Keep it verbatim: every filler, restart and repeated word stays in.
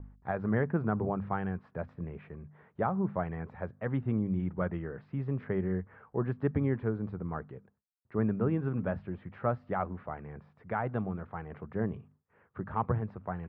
As America's number one finance destination, Yahoo Finance has everything you need, whether you're a seasoned trader or just dipping your toes into the market. Join the millions of investors who trust Yahoo Finance to guide them on their financial journey. For comprehensive financial